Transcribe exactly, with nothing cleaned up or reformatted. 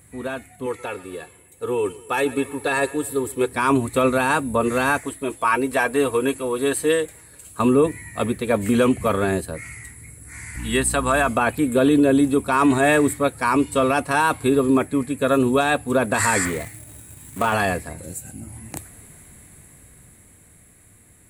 पूरा तोड़ ताड़ दिया। रोड पाइप भी टूटा है, कुछ तो उसमें काम चल रहा है, बन रहा है, कुछ में पानी ज़्यादा होने की वजह से हम लोग अभी तक विलम्ब कर रहे हैं सर। ये सब है। अब बाकी गली नली जो काम है उस पर काम चल रहा था, फिर अभी मट्टी उट्टीकरण हुआ है, पूरा दहा गया, बाढ़ आया था।